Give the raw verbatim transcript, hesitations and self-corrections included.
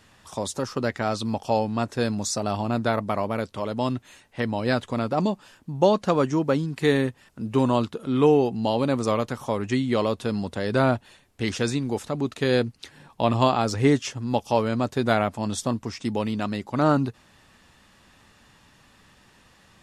خواسته شده که از مقاومت مسلحانه در برابر طالبان حمایت کند. اما با توجه به این که دونالد لو معاون وزارت خارجه ایالات متحده پیش از این گفته بود که آنها از هیچ مقاومت در افغانستان پشتیبانی نمی کنند،